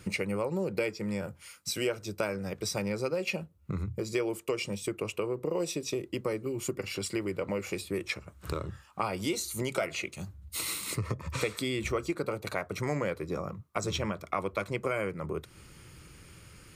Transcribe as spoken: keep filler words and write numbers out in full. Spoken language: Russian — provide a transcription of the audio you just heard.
Ничего не волнует, дайте мне сверхдетальное описание задачи, угу. я сделаю в точности то, что вы просите, и пойду супер счастливый домой в шесть вечера. Так. А есть вникальщики. Такие чуваки, которые такая, почему мы это делаем? А зачем это? А вот так неправильно будет.